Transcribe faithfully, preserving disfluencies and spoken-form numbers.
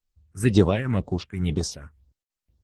задевая макушкой небеса.